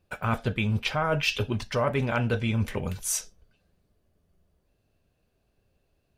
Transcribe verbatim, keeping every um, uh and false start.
after being charged with driving under the influence.